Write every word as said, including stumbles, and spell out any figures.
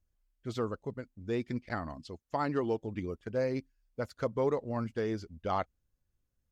deserve equipment they can count on. So find your local dealer today. That's Kubota Orange Days dot com.